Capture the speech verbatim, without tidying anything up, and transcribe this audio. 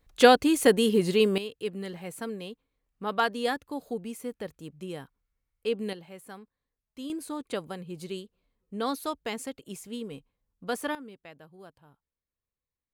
چوتھی صدی ہجری میں ابن الہیثم نے مبادیات کو خوبی سے ترتیب دیا ابن الہیثم تین سو چون ہجری نو سو پینسٹھ عیسوی میں بصرہ میں پیدا ہوا تھا۔